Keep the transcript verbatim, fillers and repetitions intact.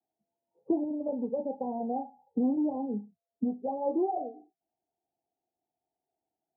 พรุ่งนี้วันหยุดราชการนะรู้ยังหยุดยาวด้วย